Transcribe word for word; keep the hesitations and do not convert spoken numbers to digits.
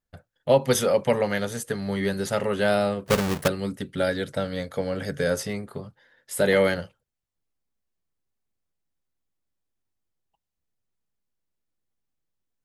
O pues o por lo menos esté muy bien desarrollado, permita el multiplayer también como el G T A cinco. Estaría bueno.